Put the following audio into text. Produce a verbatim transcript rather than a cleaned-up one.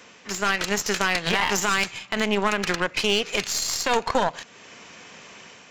design and this design and yes. that design, and then you want them to repeat. It's so cool.